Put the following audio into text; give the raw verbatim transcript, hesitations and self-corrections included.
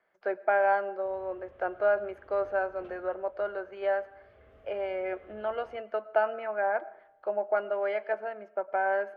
estoy pagando, donde están todas mis cosas, donde duermo todos los días, eh, no lo siento tan mi hogar como cuando voy a casa de mis papás